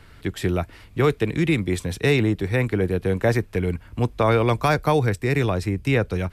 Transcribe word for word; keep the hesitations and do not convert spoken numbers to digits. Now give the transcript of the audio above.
yrityksillä, joiden ydinbisnes ei liity henkilötietojen käsittelyyn, mutta joilla on kauheasti erilaisia tietoja,